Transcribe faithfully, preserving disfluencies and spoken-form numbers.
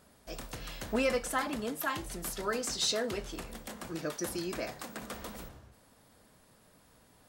We have exciting insights and stories to share with you. We hope to see you there.